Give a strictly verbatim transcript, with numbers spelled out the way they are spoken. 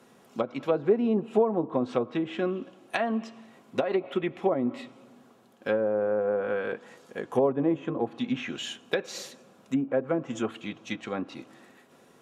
But it was very informal consultation and direct to the point uh, coordination of the issues. That's the advantage of G twenty.